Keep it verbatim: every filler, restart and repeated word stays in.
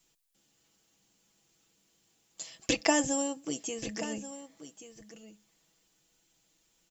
приказываю выйти из игры